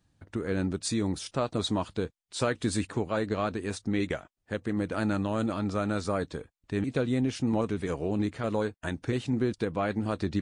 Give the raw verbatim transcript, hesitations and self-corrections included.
aktuellen Beziehungsstatus machte, zeigte sich Coray gerade erst mega happy mit einer neuen an seiner Seite, dem italienischen Model Veronica Loy. Ein Pärchenbild der beiden hatte die